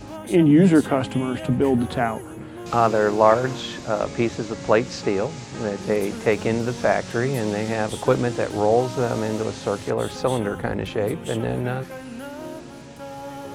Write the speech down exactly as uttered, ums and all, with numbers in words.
end user customers to build the tower? Uh, they're large uh, pieces of plate steel that they take into the factory, and they have equipment that rolls them into a circular cylinder kind of shape, and then uh,